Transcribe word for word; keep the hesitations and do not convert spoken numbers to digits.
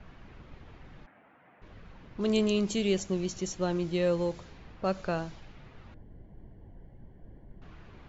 Мне не интересно вести с вами диалог. Пока.